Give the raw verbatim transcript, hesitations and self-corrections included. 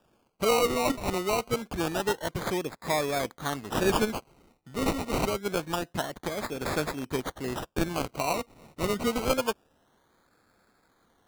Hello everyone, and welcome to another episode of Car Loud Conversations. This is the segment of my podcast that essentially takes place in my car, and until the end of